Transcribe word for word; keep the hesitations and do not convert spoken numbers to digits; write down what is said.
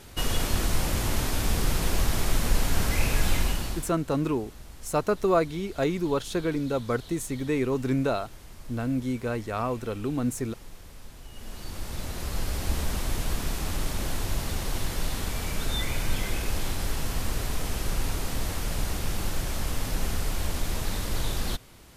ಅಂತಂದ್ರು ಸತತವಾಗಿ ಐದು ವರ್ಷಗಳಿಂದ ಬಡ್ತಿ ಸಿಗದೆ ಇರೋದ್ರಿಂದ ನನ್ಗೀಗ ಯಾವ್ದ್ರಲ್ಲೂ ಮನ್ಸಿಲ್ಲ.